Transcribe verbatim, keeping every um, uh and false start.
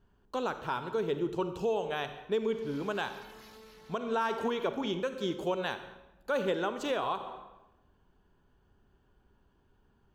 ก็หลักฐานมันก็เห็นอยู่ทนโทษไงในมือถือมันอ่ะมันไลน์คุยกับผู้หญิงตั้งกี่คนน่ะก็เห็นแล้วไม่ใช่หรอ